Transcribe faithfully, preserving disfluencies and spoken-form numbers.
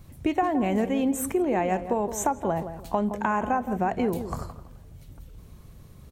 Bydd angen yr un sgiliau ar bob safle, ond ar raddfa uwch.